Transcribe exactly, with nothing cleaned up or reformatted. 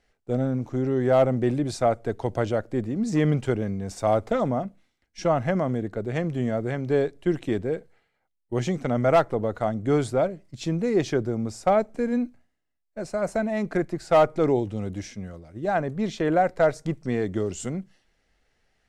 dananın kuyruğu yarın belli bir saatte kopacak dediğimiz yemin töreninin saati ama şu an hem Amerika'da hem dünyada hem de Türkiye'de Washington'a merakla bakan gözler içinde yaşadığımız saatlerin esasen en kritik saatler olduğunu düşünüyorlar. Yani bir şeyler ters gitmeye görsün.